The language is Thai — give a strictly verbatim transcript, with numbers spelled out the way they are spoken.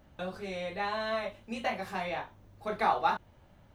โอเคได้นี่แต่งกับใครอ่ะคนเก่าปะ